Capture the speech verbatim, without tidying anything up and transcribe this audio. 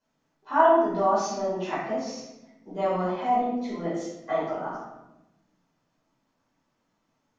Part of the Dorsman trackers, they were heading towards Angola.